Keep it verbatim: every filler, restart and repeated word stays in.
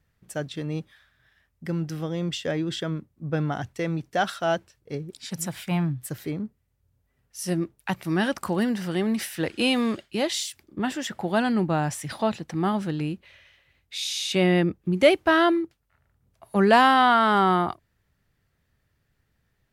מצד שני, גם דברים שהיו שם במעטה מתחת. שצפים. צפים. זה, את אומרת, קוראים דברים נפלאים. יש משהו שקורה לנו בשיחות, לתמר ולי, שמדי פעם עולה